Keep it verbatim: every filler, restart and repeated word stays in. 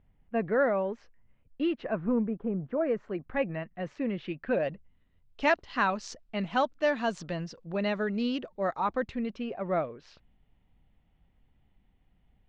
The girls, each of whom became joyously pregnant as soon as she could, kept house and helped their husbands whenever need or opportunity arose.